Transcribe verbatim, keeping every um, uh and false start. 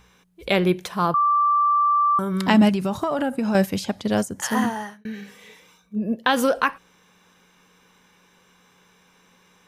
erlebt habe. Ähm, Einmal die Woche oder wie häufig habt ihr da Sitzungen? Ähm, also ak-